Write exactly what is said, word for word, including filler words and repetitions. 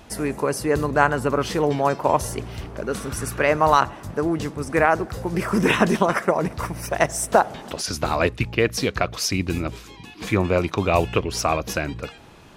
i koja su jednog dana završila u mojoj kosi kada sam se spremala da uđem u zgradu kako bih odradila hroniku festa. To se znala etikecija kako se ide na film velikog autora u Sava centar.